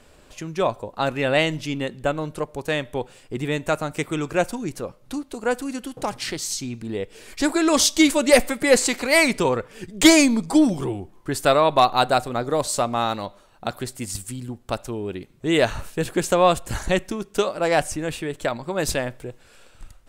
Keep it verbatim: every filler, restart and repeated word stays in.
Un gioco Unreal Engine da non troppo tempo è diventato anche quello gratuito, tutto gratuito, tutto accessibile. C'è quello schifo di F P S Creator, Game Guru. Questa roba ha dato una grossa mano a questi sviluppatori. Via, per questa volta è tutto ragazzi, noi ci becchiamo come sempre